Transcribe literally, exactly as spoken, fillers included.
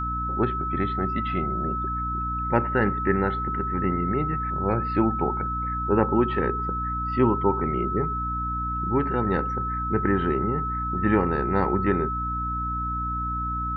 ось поперечного сечения меди. Подставим теперь наше сопротивление меди в силу тока. Тогда получается, сила тока меди будет равняться напряжение, деленное на удельное